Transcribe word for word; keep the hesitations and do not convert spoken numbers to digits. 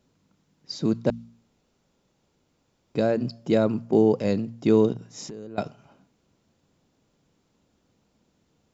Sutta Gan Thiam Poh and Teo Ser Luck.